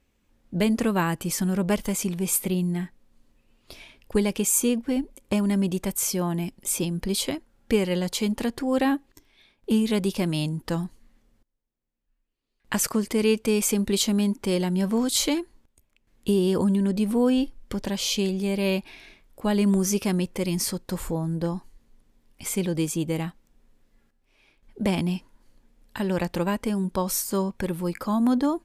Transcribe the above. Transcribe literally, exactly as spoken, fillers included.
Bentrovati, sono Roberta Silvestrin. Quella che segue è una meditazione semplice per la centratura e il radicamento. Ascolterete semplicemente la mia voce e ognuno di voi potrà scegliere quale musica mettere in sottofondo, se lo desidera. Bene, allora trovate un posto per voi comodo